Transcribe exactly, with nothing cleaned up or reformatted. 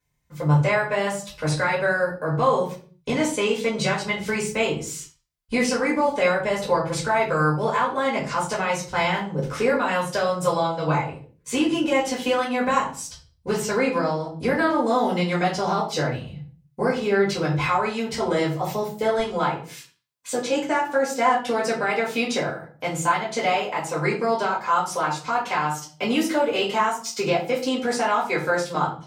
from a therapist, prescriber, or both in a safe and judgment-free space. Your Cerebral therapist or prescriber will outline a customized plan with clear milestones along the way, so you can get to feeling your best. With Cerebral, you're not alone in your mental health journey. We're here to empower you to live a fulfilling life. So take that first step towards a brighter future and sign up today at Cerebral.com slash podcast and use code ACAST to get fifteen percent off your first month.